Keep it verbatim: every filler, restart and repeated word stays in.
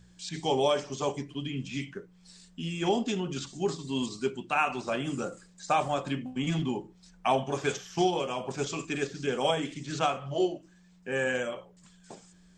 psicológicos, ao que tudo indica. E ontem, no discurso dos deputados, ainda estavam atribuindo a um professor, ao professor que teria sido herói, que desarmou é,